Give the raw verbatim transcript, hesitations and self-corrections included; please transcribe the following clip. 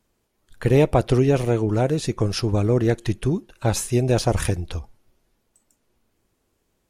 Crea patrullas regulares y con su valor y actitud asciende a sargento.